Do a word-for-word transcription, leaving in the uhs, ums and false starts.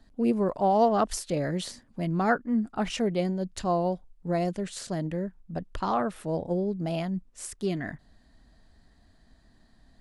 We were all upstairs when Martin ushered in the tall, rather slender, but powerful old man Skinner.